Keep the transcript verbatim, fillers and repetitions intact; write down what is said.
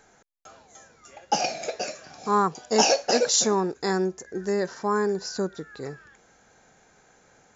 а action and define все таки